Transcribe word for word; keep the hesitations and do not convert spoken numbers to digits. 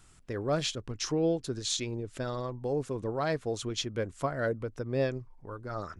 They rushed a patrol to the scene and found both of the rifles which had been fired, but the men were gone.